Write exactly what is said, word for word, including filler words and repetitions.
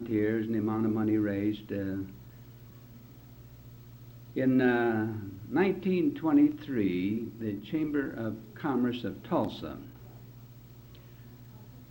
volunteers and the amount of money raised. Uh, in uh, nineteen twenty-three, the Chamber of Commerce of Tulsa